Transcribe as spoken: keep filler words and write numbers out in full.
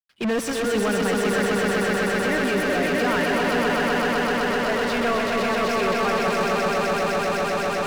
You know, this is really one of my favorite interviews that I've done. Did you know